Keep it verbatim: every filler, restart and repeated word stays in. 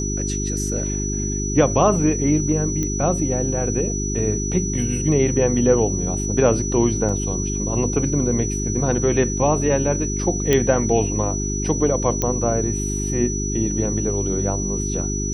açıkçası. Ya bazı Airbnb, bazı yerlerde e, pek düzgün Airbnb'ler olmuyor aslında. Birazcık da o yüzden sormuştum. Anlatabildim mi demek istediğimi? Hani böyle bazı yerlerde çok evden bozma, çok böyle apartman dairesi Airbnb'ler oluyor yalnızca.